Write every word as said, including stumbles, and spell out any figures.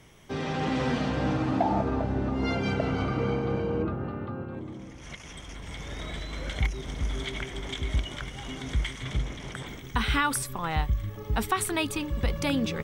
A house fire, a fascinating but dangerous